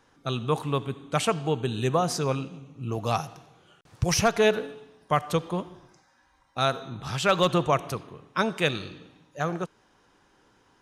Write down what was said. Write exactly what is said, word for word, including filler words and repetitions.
আল বখলু ফি তাশাব্বুহ বিল লিবাস ওয়াল লুগাত, পোশাকের পার্থক্য আর ভাষাগত পার্থক্য। আঙ্কেল এখনকার